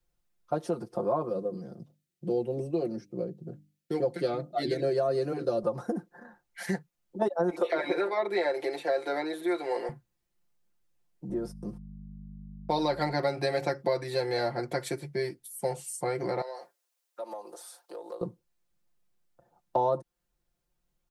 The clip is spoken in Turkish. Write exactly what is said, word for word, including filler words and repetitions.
Kaçırdık tabii abi adam yani. Doğduğumuzda ölmüştü belki de. Yok be, Yok ya. Daha yeni, yeni ya yeni öldü adam. Ne yani ta- hikayede vardı yani. Geniş halde ben izliyordum onu. diyorsun. Vallahi kanka ben Demet Akbağ diyeceğim ya. Hani Takçatepe sonsuz saygılar ama. Tamamdır. Yolladım. A